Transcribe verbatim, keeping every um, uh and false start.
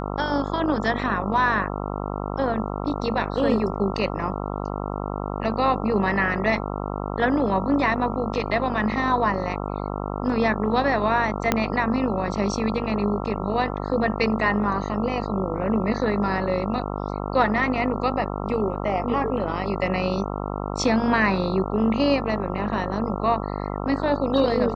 เออคือหนูจะถามว่าเออพี่กิฟต์อะเคอืมยอยู่ภูเก็ตเนาะแล้วก็อยู่มานานด้วยแล้วหนูอะเพิ่งย้ายมาภูเก็ตได้ประมาณห้าวันแหละหนูอยากรู้ว่าแบบว่าจะแนะนำให้หนูอะใช้ชีวิตยังไงในภูเก็ตเพราะว่าคือมันเป็นการมาครั้งแรกของหนูแล้วหนูไม่เคยมาเลยเมื่อก่อนหน้านี้หนูก็แบบอยู่แต่อืมอืมภาคเหนืออยู่แต่ในเชียงใหม่อยู่กรุงเทพอะไรแบบเนี้ยค่ะแล้วหนูก็ไม่ค่อยคุ้นเคยกับอืมอืม